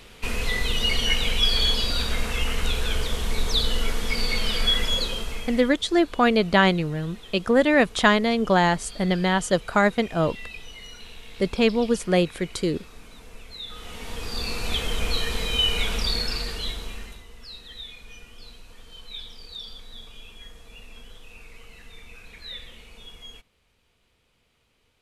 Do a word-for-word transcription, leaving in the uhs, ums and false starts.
In the richly appointed dining room, a glitter of china and glass and a mass of carven oak. The table was laid for two.